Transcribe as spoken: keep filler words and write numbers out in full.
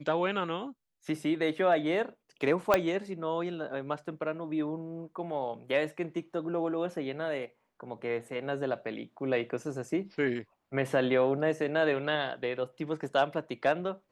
Está bueno, ¿no? Sí, sí, de hecho ayer, creo fue ayer, si no hoy en la, más temprano vi un como, ya ves que en TikTok luego luego se llena de como que escenas de la película y cosas así. Sí. Me salió una escena de una de dos tipos que estaban platicando